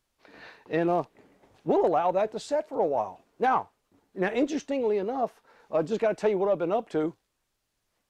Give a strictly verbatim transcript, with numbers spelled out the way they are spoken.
And uh, we'll allow that to set for a while. Now, now interestingly enough, I uh, just got to tell you what I've been up to.